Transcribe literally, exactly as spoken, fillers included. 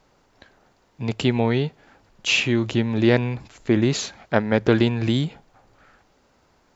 Nicky Moey Chew Ghim Lian Phyllis and Madeleine Lee